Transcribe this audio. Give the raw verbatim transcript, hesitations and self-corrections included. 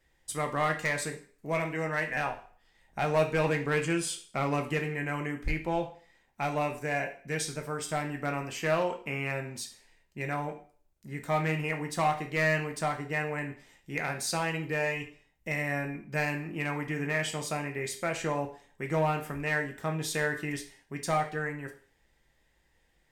It's about broadcasting what I'm doing right now. I love building bridges. I love getting to know new people. I love that this is the first time you've been on the show, and, you know, you come in here, we talk again, we talk again when you, on signing day, and then, you know, we do the National Signing Day special. We go on from there. You come to Syracuse. We talk during your